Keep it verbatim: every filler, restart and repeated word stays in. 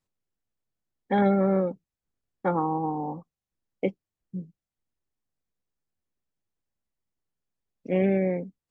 うんうん。ああ。え、うん。うーん。